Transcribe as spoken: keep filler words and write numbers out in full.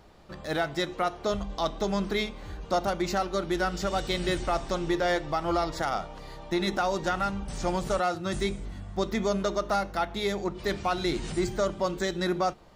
রাজ্যের প্রাক্তন অর্থমন্ত্রী তথা বিশালগড় বিধানসভা কেন্দ্রের প্রাক্তন বিধায়ক বানুলাল সাহা। তিনি তাও জানান, সমস্ত রাজনৈতিক প্রতিবন্ধকতা কাটিয়ে উঠতে পারলে ত্রিস্তর পঞ্চায়েত নির্বাচন